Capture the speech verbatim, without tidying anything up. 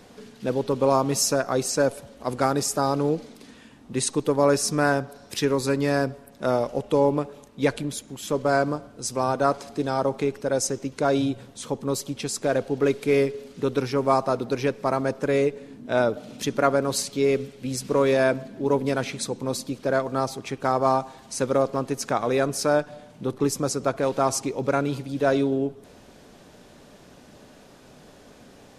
nebo to byla mise I S A F v Afghánistánu. Diskutovali jsme přirozeně o tom, jakým způsobem zvládat ty nároky, které se týkají schopností České republiky dodržovat a dodržet parametry připravenosti, výzbroje, úrovně našich schopností, které od nás očekává Severoatlantická aliance. Dotkli jsme se také otázky obranných výdajů.